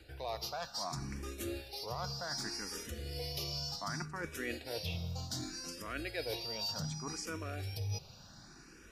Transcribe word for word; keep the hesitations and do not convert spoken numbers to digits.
Clock, back lock. Rock backwards over. Bind apart, three and touch. Bind together, three and touch. Go to semi.